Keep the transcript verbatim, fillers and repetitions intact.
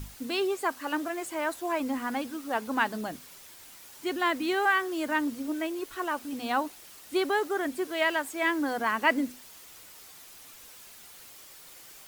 बे हिसाब खालामग्रानि सायाव सहायनो हानाय गोहोआ गोमादोंमोन, जेब्ला बियो आंनि रां दिहुन्नायनि फाला फैनायाव जेबो गोरोन्थि गैयालासे आंनो रागा दिन्थि